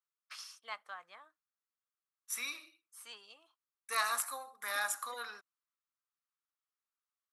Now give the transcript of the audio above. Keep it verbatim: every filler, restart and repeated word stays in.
¿La toalla? ¿Sí? Sí. ¿Te da asco, te da asco el